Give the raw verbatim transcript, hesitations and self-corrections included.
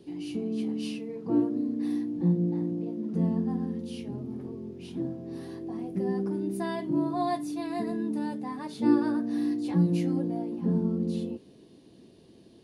也许这时光慢慢变得抽象，白鸽困在摩天的大厦，讲出了要